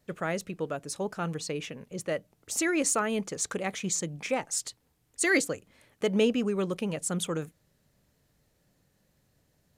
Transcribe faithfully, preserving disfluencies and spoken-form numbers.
surprise people about this whole conversation is that serious scientists could actually suggest, seriously, that maybe we were looking at some sort of